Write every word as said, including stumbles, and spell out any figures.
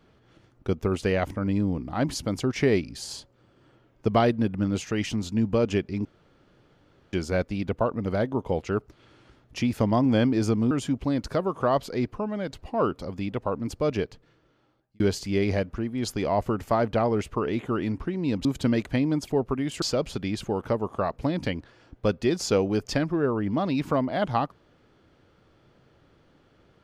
Good Thursday afternoon. I'm Spencer Chase. The Biden administration's new budget is at the Department of Agriculture. Chief among them is a movers who plant cover crops, a permanent part of the department's budget. U S D A had previously offered five dollars per acre in premiums to make payments for producer subsidies for cover crop planting, but did so with temporary money from ad hoc